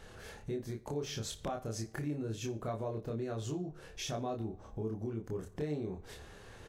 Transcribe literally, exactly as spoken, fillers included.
Entre coxas, patas e crinas de um cavalo também azul, chamado Orgulho Portenho,